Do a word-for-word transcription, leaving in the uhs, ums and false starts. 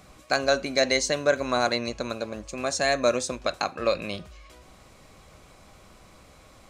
tanggal tiga Desember kemarin nih teman-teman. Cuma saya baru sempat upload nih.